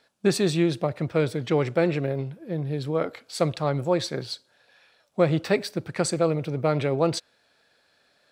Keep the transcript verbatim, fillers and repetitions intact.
This is used by composer George Benjamin in his work Sometime Voices, where he takes the percussive element of the banjo once